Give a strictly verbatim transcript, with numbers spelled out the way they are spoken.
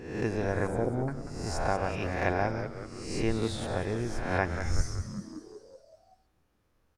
desde la Reforma estaba encalada, siendo sus paredes blancas.